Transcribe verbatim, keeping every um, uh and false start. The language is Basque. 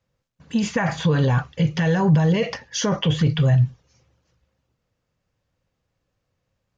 Bi zarzuela eta lau ballet sortu zituen.